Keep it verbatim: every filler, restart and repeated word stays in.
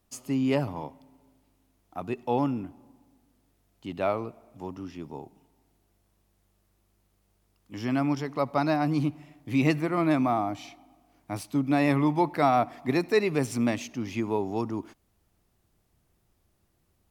ty jeho, aby on ti dal vodu živou. Žena mu řekla, pane, ani vědro nemáš a studna je hluboká. Kde tedy vezmeš tu živou vodu?